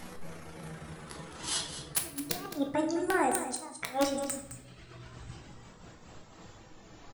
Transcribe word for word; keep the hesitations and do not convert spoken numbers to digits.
Я не понимаю, зачем говорить.